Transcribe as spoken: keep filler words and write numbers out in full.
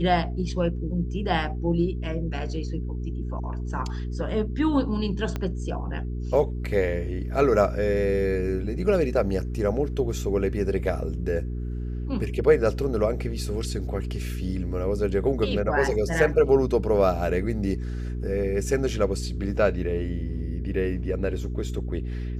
i suoi punti deboli e invece i suoi punti di forza. So, è più un'introspezione. Ok, allora eh, le dico la verità, mi attira molto questo con le pietre calde, Mm, perché poi d'altronde l'ho anche visto forse in qualche film, una cosa del genere. Comunque sì, è può una cosa che ho essere. sempre voluto provare, quindi eh, essendoci la possibilità direi, direi di andare su questo qui.